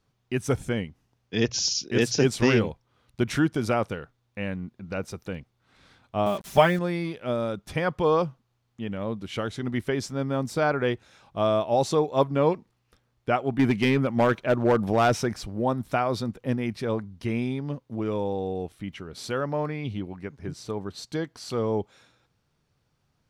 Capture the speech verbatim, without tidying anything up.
It's a thing. It's it's it's, a it's thing. real. The truth is out there, and that's a thing. Uh, finally, uh, Tampa, you know, the Sharks are going to be facing them on Saturday. Uh, also of note, that will be the game that Marc-Edouard Vlasic's one thousandth N H L game will feature a ceremony. He will get his silver stick. So